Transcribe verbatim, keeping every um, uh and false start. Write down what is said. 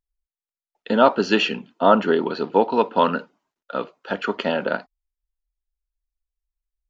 In opposition, Andre was a vocal opponent of Petro-Canada.